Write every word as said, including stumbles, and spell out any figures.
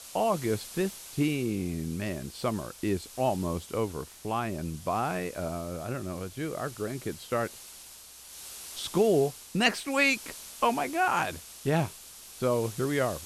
August fifteenth. Man, summer is almost over, flying by. Uh, I don't know about you. Our grandkids start school next week. Oh, my God. Yeah. So here we are.